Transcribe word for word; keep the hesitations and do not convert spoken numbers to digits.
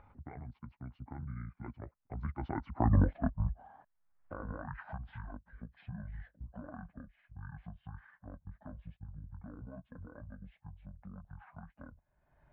oder anderen Skins benutzen können, die vielleicht noch an sich besser als die Prime gemacht hätten. Aber ich finde, sie hat trotzdem sich gut gealtert. Nee, ist jetzt nicht, hat nicht ganz das Niveau wie damals, aber andere Skins sind deutlich schlechter.